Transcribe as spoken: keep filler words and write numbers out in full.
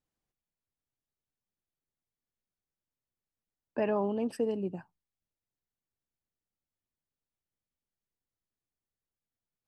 Pero una infidelidad.